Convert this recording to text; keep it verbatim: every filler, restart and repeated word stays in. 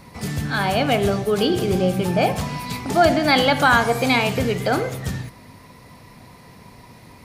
ആയ വെള്ളവും കൂടി ഇതിലേക്കുണ്ട്. അപ്പോൾ ഇത് നല്ല പാകത്തിനായിട്ട് കിട്ടും.